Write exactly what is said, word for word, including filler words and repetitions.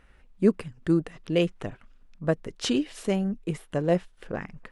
You can do that later, but the chief thing is the left flank.